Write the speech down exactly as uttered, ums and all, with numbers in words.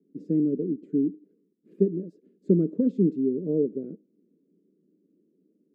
the same way that we treat fitness. So my question to you, all of that,